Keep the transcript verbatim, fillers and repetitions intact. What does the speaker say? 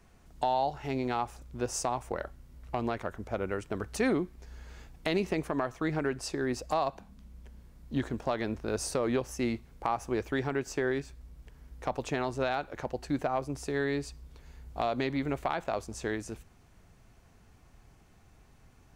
all hanging off this software, unlike our competitors. Number two, anything from our three hundred series up, you can plug into this. So you'll see possibly a three hundred series, a couple channels of that, a couple two thousand series, uh, maybe even a five thousand series if